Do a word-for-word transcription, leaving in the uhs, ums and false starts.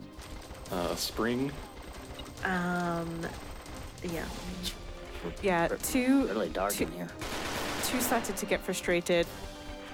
Uh, a spring. Um, yeah. Yeah, two... Really dark two, in here. Two started to get frustrated.